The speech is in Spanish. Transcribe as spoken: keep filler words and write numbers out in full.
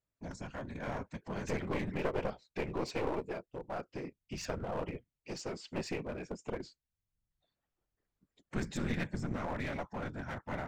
Esa realidad te puede tengo, servir. mira, mira, tengo cebolla, tomate y zanahoria. Esas me sirven esas tres. Pues yo diría que zanahoria la puedes dejar para